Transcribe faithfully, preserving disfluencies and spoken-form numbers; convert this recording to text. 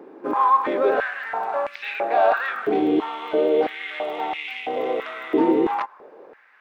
no vive cerca de mí.